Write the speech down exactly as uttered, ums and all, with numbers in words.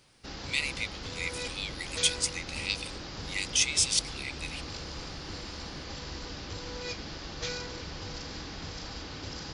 Many people believe that all religions lead to heaven, yet Jesus claimed that he